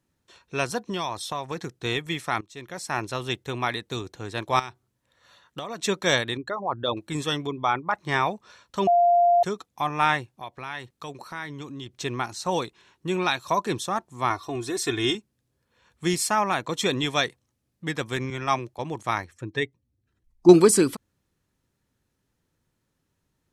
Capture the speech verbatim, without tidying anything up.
là rất nhỏ so với thực tế vi phạm trên các sàn giao dịch thương mại điện tử thời gian qua. Đó là chưa kể đến các hoạt động kinh doanh buôn bán bát nháo, thông thức online, offline, công khai nhộn nhịp trên mạng xã hội nhưng lại khó kiểm soát và không dễ xử lý. Vì sao lại có chuyện như vậy? Biên tập viên Nguyên Long có một vài phân tích. Cùng với sự